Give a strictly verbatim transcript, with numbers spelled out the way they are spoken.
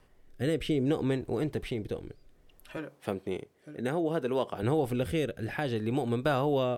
أنا بشيء بنؤمن وأنت بشيء بتؤمن. حلو. فهمتني؟ حلو. إنه هو هذا الواقع، إنه هو في الأخير الحاجة اللي مؤمن بها هو